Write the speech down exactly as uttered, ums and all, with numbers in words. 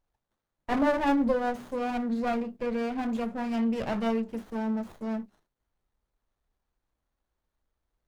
Ama hem doğası, hem güzellikleri, hem Japonya'nın bir ada ülkesi olması.